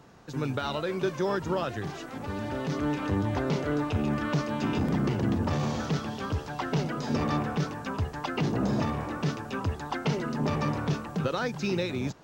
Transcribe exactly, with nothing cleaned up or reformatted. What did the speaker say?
Balloting to George Rogers. The nineteen eighties.